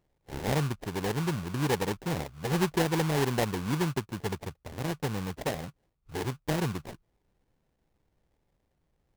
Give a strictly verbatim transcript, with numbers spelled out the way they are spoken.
ஆரம்பிச்சதுல இருந்து முடிகிற வரைக்கும் அவ்வளவு கேவலமா இருந்த அந்த ஈவெண்ட்டுக்கு கிடைச்ச பாராட்ட நினைச்சா வெறுப்பா இருந்துச்சு.